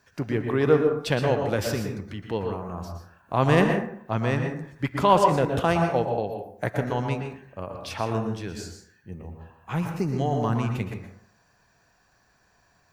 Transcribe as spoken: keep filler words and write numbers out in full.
to be a greater channel of blessing to people around us. Amen? Amen? Because in a time of, of economic uh, challenges, you know, I think more money can